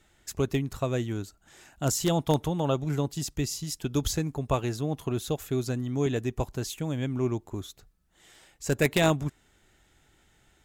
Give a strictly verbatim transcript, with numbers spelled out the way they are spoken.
exploiter une travailleuse. Ainsi entend-on dans la bouche d'antispécistes d'obscènes comparaisons entre le sort fait aux animaux et la déportation et même l'Holocauste. S'attaquer à un boucher